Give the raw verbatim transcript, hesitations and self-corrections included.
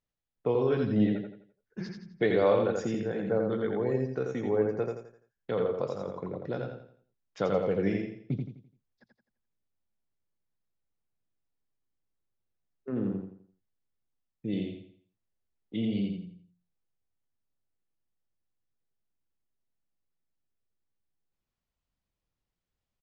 todo el día pegado a la silla y dándole vueltas y vueltas. ¿Qué habrá pasado con la plata? Se habrá perdido. Mm, sí. Y